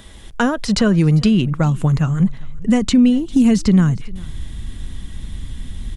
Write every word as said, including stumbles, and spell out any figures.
I ought to tell you indeed, Ralph went on, that to me he has denied it.